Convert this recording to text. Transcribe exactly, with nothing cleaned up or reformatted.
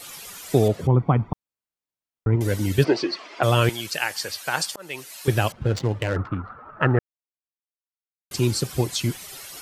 for qualified revenue businesses, allowing you to access fast funding without personal guarantees. And their team supports you